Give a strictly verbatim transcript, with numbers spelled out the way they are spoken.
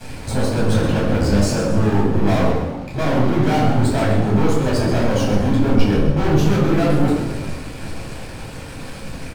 Nós temos aqui a presença do Lauro. Lauro, obrigado por estar aqui conosco, por aceitar o nosso convite. Bom dia. Bom dia, obrigado por